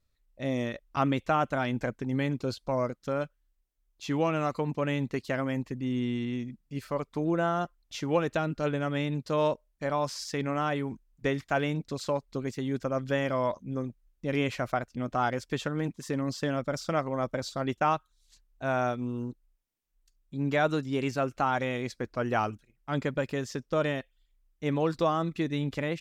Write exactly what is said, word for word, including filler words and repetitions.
eh, a metà tra intrattenimento e sport. Ci vuole una componente chiaramente di, di fortuna, ci vuole tanto allenamento, però se non hai un, del talento sotto che ti aiuta davvero non riesci a farti notare, specialmente se non sei una persona con una personalità um, in grado di risaltare rispetto agli altri, anche perché il settore è molto ampio ed è in crescita.